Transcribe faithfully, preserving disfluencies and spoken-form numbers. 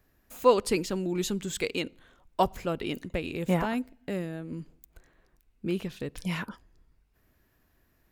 få ting som muligt, som du skal ind og plotte ind bagefter, ja. Ikke? Øhm, mega fedt. Ja.